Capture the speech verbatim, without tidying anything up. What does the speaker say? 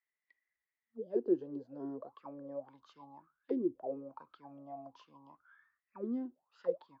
Я даже не знаю, какие у меня увлечения. Я не помню, какие у меня мучения. У меня всякие.